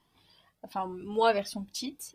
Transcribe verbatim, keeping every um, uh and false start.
Enfin, moi, version petite.